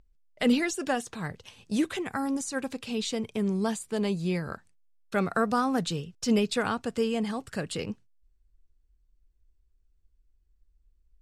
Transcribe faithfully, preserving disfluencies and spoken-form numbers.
And here's the best part. You can earn the certification in less than a year. From herbology to naturopathy and health coaching.